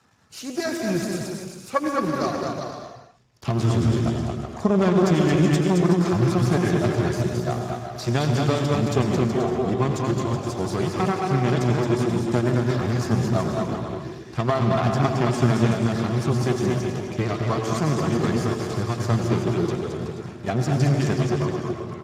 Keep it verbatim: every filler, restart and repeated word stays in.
지배할 수 있는 섬유입니다. 다음 소식입니다. 코로나십구 제이명이 최종으로 감소 세대에 나타났습니다. 지난주가 정점이고 이번 주부터 서서히 하락 국면에 접어들 수 있다는 가능성이 나옵니다. 다만 마지막 계약서에는 감소세 진행 계약과 추상 연휴가 있어 재확산세를 보여줍니다. 양승진 기자입니다.